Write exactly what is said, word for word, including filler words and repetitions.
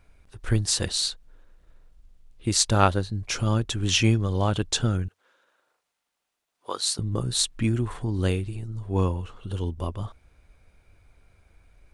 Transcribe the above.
The princess. He started and tried to resume a lighter tone. Was the most beautiful lady in the world, little Baba.